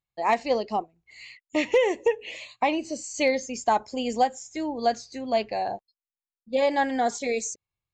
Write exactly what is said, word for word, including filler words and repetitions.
I feel it coming. I need to seriously stop. Please, let's do let's do like a yeah, no, no, no, seriously.